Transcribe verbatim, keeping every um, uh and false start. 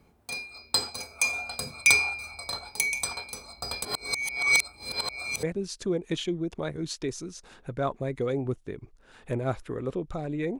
matters to an issue with my hostesses about my going with them, and after a little parleying,